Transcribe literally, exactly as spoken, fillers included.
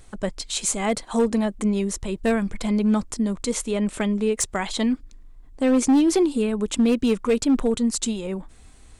"But," she said, holding out the newspaper and pretending not to notice the unfriendly expression, "there is news in here which may be of great importance to you."